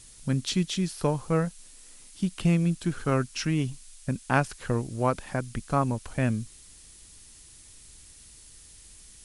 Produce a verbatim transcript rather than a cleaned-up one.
When Chi-Chi saw her, he came into her tree and asked her what had become of him.